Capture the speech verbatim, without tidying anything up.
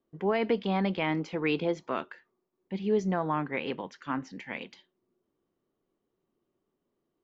The boy began again to read his book, but he was no longer able to concentrate.